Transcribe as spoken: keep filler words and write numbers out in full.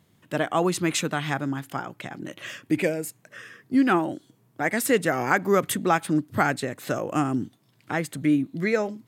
that I always make sure that I have in my file cabinet. Because, you know, like I said, y'all, I grew up two blocks from the project. So um, I used to be real